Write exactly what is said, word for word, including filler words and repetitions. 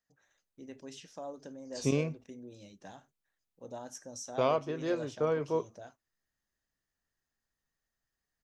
e depois te falo também dessa Sim, do pinguim aí, tá? Vou dar uma descansada tá, aqui e beleza. relaxar um Então eu pouquinho, vou. tá?